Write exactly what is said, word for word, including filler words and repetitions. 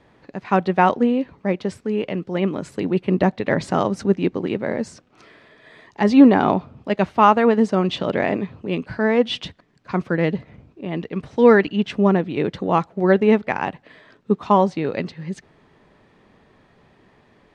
of how devoutly, righteously, and blamelessly we conducted ourselves with you believers. As you know, like a father with his own children, we encouraged, comforted, and implored each one of you to walk worthy of God, who calls you into his